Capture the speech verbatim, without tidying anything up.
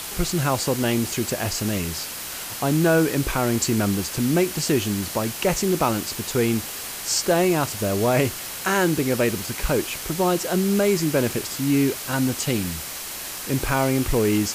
putting household names through to S M Es. I know empowering team members to make decisions by getting the balance between staying out of their way and being available to coach provides amazing benefits to you and the team. Empowering employees